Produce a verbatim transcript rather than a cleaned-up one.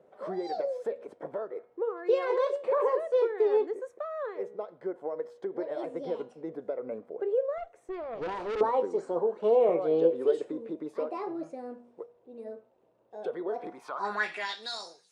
creative. That's sick. It's perverted. Mario, yeah, that's good for him. This is fun. It's not good for him. It's stupid, what and I think it? he has a, needs a better name for it. But he likes it. Yeah, he likes it, so who cares, right, Jeffy, you ready to feed Pee Pee Son? That was, um, you know... Uh, Jeffy, where's Pee Pee Son? Oh my God, no.